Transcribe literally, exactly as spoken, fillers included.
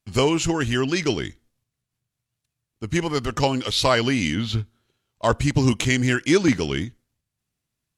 those who are here legally. The people that they're calling asylees are people who came here illegally